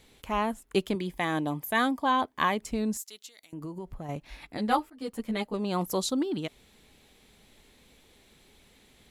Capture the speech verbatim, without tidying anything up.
Cast. It can be found on SoundCloud, iTunes, Stitcher, and Google Play. And don't forget to connect with me on social media.